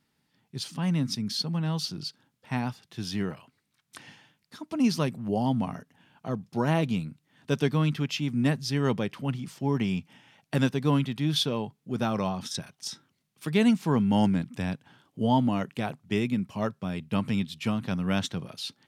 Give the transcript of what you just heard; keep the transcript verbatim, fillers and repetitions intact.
is financing someone else's path to zero. Companies like Walmart are bragging that they're going to achieve net zero by twenty forty and that they're going to do so without offsets. Forgetting for a moment that Walmart got big in part by dumping its junk on the rest of us,